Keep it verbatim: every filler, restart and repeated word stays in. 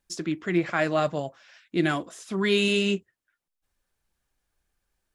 to be pretty high level, you know, three